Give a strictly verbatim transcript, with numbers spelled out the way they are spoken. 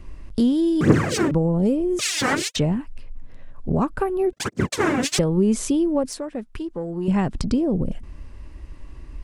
E, boys, Jack, walk on your till we see what sort of people we have to deal with.